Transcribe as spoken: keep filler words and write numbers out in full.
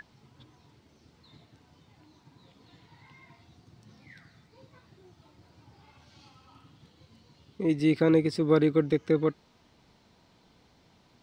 এই যে এখানে কিছু বাড়িঘর দেখতে পাচ্ছি।